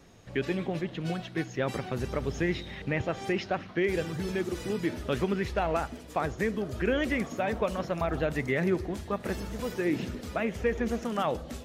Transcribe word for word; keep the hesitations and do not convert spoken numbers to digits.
Eu tenho um convite muito especial para fazer para vocês nessa sexta-feira no Rio Negro Clube. Nós vamos estar lá fazendo um grande ensaio com a nossa Marujá de Guerra e eu conto com a presença de vocês. Vai ser sensacional.